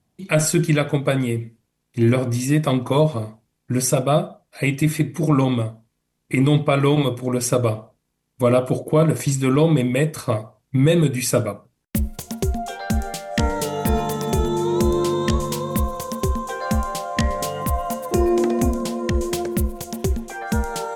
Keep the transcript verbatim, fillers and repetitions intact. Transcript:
À ceux qui l'accompagnaient. Il leur disait encore, le sabbat a été fait pour l'homme, et non pas l'homme pour le sabbat. Voilà pourquoi le Fils de l'homme est maître même du sabbat.